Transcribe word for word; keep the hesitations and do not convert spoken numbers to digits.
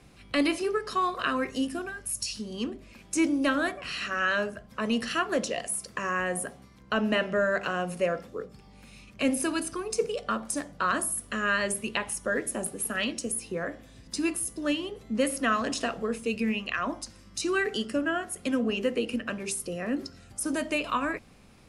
And if you recall, our Econauts team did not have an ecologist as a member of their group. And so it's going to be up to us as the experts, as the scientists here, to explain this knowledge that we're figuring out to our Econauts in a way that they can understand so that they are